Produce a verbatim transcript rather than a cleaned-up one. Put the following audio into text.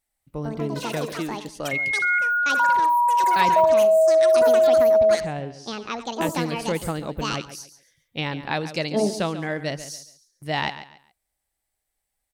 people and doing the show too, just like I, because I was doing the storytelling open mics, and I was getting so nervous that